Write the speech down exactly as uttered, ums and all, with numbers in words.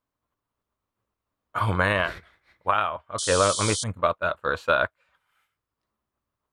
Oh man. Wow. Okay, let, let me think about that for a sec.